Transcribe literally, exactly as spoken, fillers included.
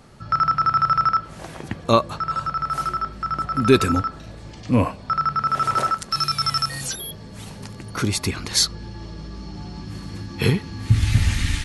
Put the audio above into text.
あ、出ても？うん。クリスティアンです。え？